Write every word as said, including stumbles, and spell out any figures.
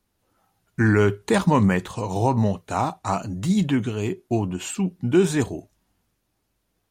Le thermomètre remonta à dix degrés au-dessous de zéro.